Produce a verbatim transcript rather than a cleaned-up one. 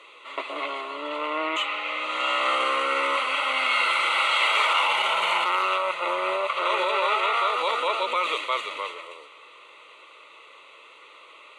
Pardon, pardon, pardon.